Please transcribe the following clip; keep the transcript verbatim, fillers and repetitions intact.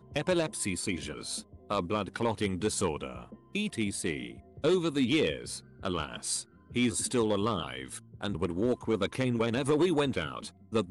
epilepsy, seizures, a blood clotting disorder, et cetera. Over the years, alas, he's still alive and would walk with a cane whenever we went out. The